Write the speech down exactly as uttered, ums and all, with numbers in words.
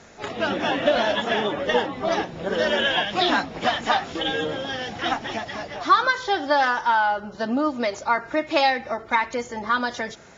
How much of the um, the movements are prepared or practiced, and how much are